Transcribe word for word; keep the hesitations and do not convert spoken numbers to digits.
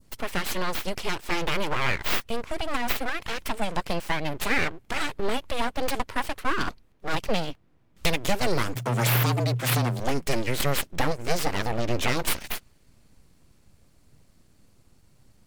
Professionals you can't find anywhere, including those who aren't actively looking for a new job, but might be open to the perfect role, like me. In a given month, over seventy percent of LinkedIn users don't visit other leading job sites.